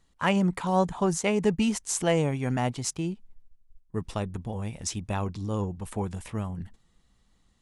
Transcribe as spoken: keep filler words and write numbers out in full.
"I am called Jose the Beast Slayer, your majesty," replied the boy as he bowed low before the throne.